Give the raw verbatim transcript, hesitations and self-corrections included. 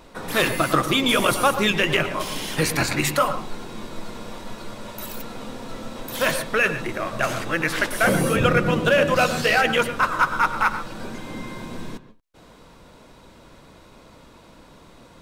El patrocinio más fácil del yermo. ¿Estás listo? ¡Espléndido! Da un buen espectáculo y lo repondré durante años.